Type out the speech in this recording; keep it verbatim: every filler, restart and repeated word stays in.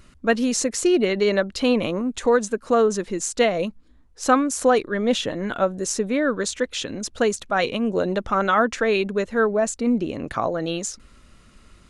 but he succeeded in obtaining, towards the close of his stay, some slight remission of the severe restrictions placed by England upon our trade with her West Indian colonies.